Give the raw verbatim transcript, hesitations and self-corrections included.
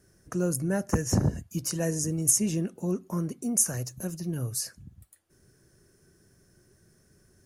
The closed method utilizes an incision hole on the inside of the nose.